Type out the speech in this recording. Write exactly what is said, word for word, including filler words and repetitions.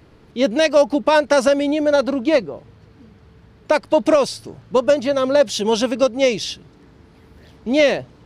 Jednego okupanta zamienimy na drugiego. Tak po prostu, bo będzie nam lepszy, może wygodniejszy. Nie.